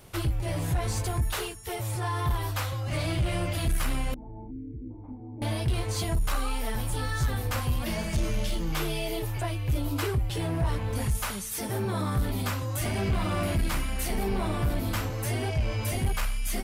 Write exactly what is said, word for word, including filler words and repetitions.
Keep it fresh, don't keep it fly. Then you get through. Better get your weight up, get your weight up. You can get it right, then you can rock this to the morning, to the morning, to the morning, to the, to the